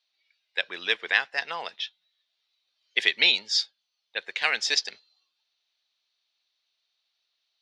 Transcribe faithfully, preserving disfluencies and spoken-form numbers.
that we live without that knowledge, if it means that the current system